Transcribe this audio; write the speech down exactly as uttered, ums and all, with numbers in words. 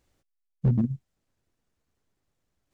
Hı hı.